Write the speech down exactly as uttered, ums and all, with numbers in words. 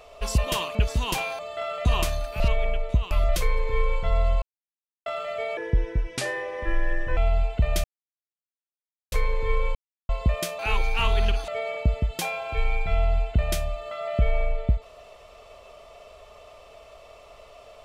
The spark, the park, park, out in the park. Out, out in the park.